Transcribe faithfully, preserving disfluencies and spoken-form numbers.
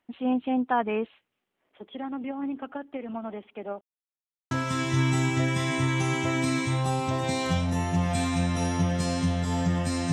支援センターです。そちらの病院にかかっているものですけど。